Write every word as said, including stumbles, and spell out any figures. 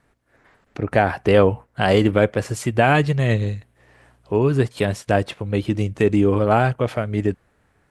pro cartel. Aí ele vai pra essa cidade, né? Ozark, que é uma cidade tipo meio que do interior lá, com a família.